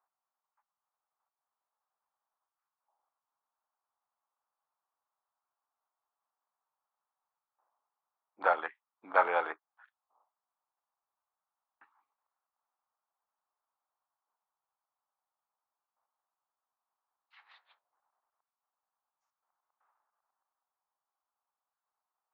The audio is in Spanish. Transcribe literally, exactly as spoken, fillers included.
Dale, dale, dale.